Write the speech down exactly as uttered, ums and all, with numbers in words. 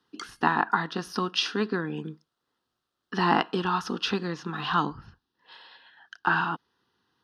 that are just so triggering that it also triggers my health. Um,